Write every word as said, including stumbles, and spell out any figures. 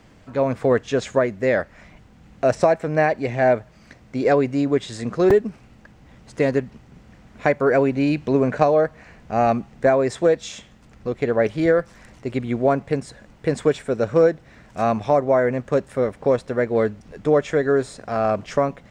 going for it just right there. Aside from that, you have the L E D, which is included, standard hyper L E D, blue in color, um, Valley switch located right here. They give you one pin, pin switch for the hood, um, hardwire and input for, of course, the regular door triggers, um, trunk,